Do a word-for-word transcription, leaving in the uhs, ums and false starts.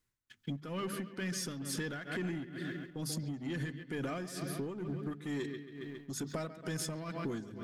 Então eu fico pensando, será que ele conseguiria recuperar esse fôlego? Porque você para para pensar uma coisa,